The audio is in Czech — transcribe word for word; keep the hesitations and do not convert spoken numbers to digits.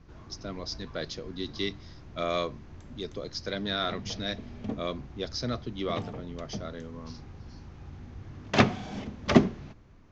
systém vlastně péče o děti. Je to extrémně náročné. Jak se na to díváte, paní Vášáriová?